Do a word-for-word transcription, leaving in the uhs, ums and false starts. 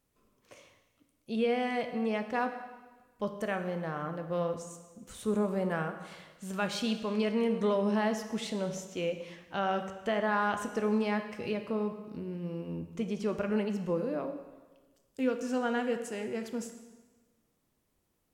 Je nějaká potravina nebo surovina z vaší poměrně dlouhé zkušenosti, která, se kterou nějak jako ty děti opravdu nejvíc bojujou? Jo, ty zelené věci, jak jsme